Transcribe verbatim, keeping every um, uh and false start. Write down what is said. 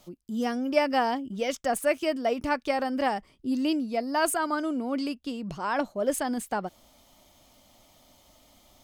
ಈ ಅಂಗ್ಡ್ಯಾಗ ಎಷ್ಟ್ ಅಸಹ್ಯದ್ ಲೈಟ್ ಹಾಕ್ಯಾರಂದ್ರ ಇಲ್ಲಿನ್ ಎಲ್ಲಾ ಸಾಮಾನೂ ನೋಡ್ಲಿಕ್ಕಿ ಭಾಳ ಹೊಲಸ್ ಅನಸ್ತಾವ.